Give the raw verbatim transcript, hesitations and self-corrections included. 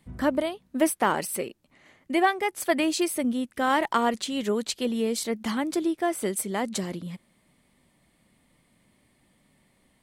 खबरें विस्तार से। दिवंगत स्वदेशी संगीतकार आर्ची रोच के लिए श्रद्धांजलि का सिलसिला जारी है।